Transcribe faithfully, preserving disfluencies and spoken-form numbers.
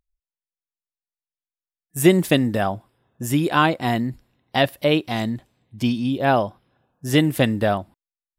Zinfandel, Z I N F A N D E L, Zinfandel.